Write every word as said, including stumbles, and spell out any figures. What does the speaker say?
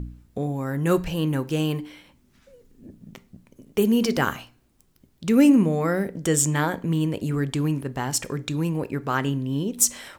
or no pain, no gain, they need to die. Doing more does not mean that you are doing the best or doing what your body needs